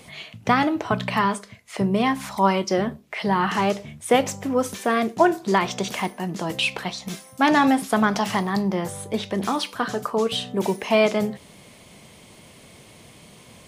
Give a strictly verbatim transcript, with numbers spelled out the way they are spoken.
deinem Podcast für mehr Freude, Klarheit, Selbstbewusstsein und Leichtigkeit beim Deutschsprechen. Mein Name ist Samantha Fernandes. Ich bin Aussprachecoach, Logopädin